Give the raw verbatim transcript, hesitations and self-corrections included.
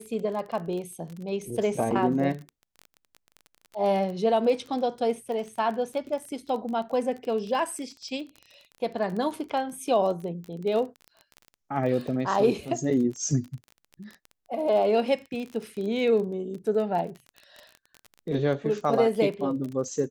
na cabeça, meio estressada. Sair, né? É, geralmente quando eu tô estressada, eu sempre assisto alguma coisa que eu já assisti, que é para não ficar ansiosa, entendeu? Ah, eu também sou Aí, de fazer isso. é, eu repito o filme e tudo mais. Eu já ouvi Por, por falar que exemplo, quando você